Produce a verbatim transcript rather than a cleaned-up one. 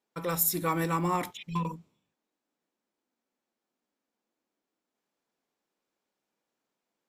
La classica mela marcia.